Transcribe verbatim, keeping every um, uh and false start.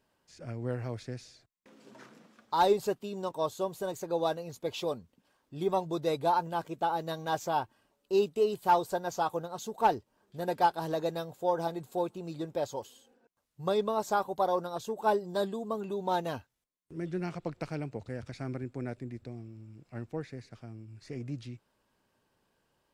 uh, warehouses. Ayon sa team ng Customs na nagsagawa ng inspeksyon, limang bodega ang nakitaan ng nasa eighty-eight thousand na sako ng asukal na nagkakahalaga ng four hundred forty million pesos. May mga sako pa raw ng asukal na lumang-luma na. Medyo nakakapagtaka lang po, kaya kasama rin po natin dito ang Armed Forces at ang C I D G.